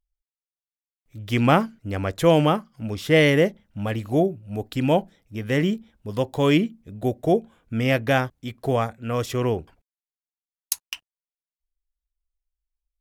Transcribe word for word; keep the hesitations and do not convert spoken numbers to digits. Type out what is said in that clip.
ngima, nyama choma, mucere, marigu, mukimo, githeri, muthokoi, nguku, mĩanga, ikwa na ũcũrũ.